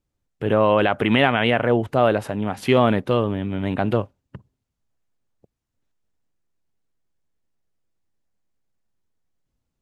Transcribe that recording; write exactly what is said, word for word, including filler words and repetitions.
Pero la primera me había re gustado las animaciones, todo, me, me, me encantó.